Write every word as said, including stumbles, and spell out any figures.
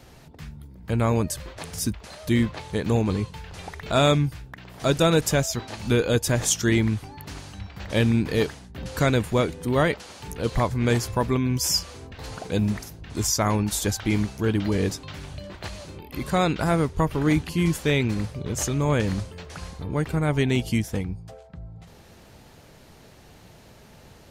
and I want to, to do it normally. Um, I've done a test a test stream, and it kind of worked right, apart from those problems, and the sounds just being really weird. You can't have a proper E Q thing. It's annoying. Why can't I have an E Q thing?